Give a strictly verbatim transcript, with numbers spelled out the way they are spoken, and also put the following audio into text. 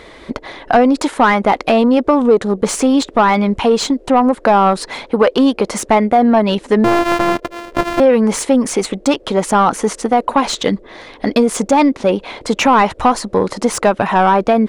only to find that amiable Riddle besieged by an impatient throng of girls who were eager to spend their money for the hearing the Sphinx's ridiculous answers to their question, and incidentally to try if possible to discover her identity.